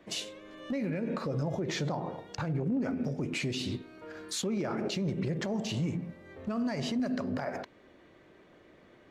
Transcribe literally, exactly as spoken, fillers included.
那个人可能会迟到，他永远不会缺席。所以啊，请你别着急，要耐心的等待。